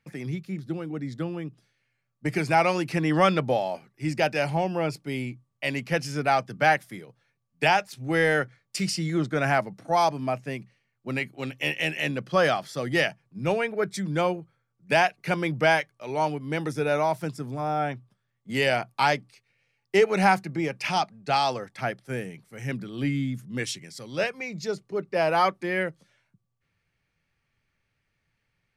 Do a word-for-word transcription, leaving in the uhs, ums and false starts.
and he keeps doing what he's doing because not only can he run the ball, he's got that home run speed, and he catches it out the backfield. That's where T C U is going to have a problem, I think, when they when in, in, in the playoffs. So, yeah, knowing what you know, that coming back along with members of that offensive line, yeah, I it would have to be a top dollar type thing for him to leave Michigan. So let me just put that out there.